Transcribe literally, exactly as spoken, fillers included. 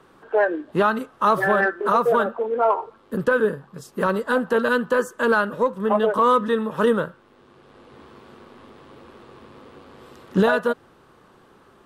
يعني عفوا عفوا انتبه بس، يعني أنت الآن تسأل عن حكم النقاب للمحرمة. لا ت...